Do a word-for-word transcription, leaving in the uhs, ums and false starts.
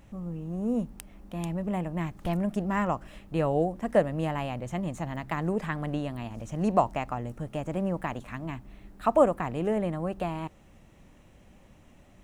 เฮ้ยแกไม่เป็นไรหรอกนะแกไม่ต้องคิดมากหรอกเดี๋ยวถ้าเกิดมันมีอะไรอ่ะเดี๋ยวฉันเห็นสถานการณ์ลู่ทางมันดียังไงอ่ะเดี๋ยวฉันรีบบอกแกก่อนเลยเผื่อแกจะได้มีโอกาสอีกครั้งไงเขาเปิดโอกาสเรื่อยๆเลยนะเว้ยแก